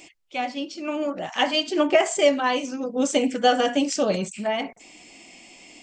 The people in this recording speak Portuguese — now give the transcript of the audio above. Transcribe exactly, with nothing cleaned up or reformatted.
Que a gente não, a gente não quer ser mais o, o centro das atenções, né?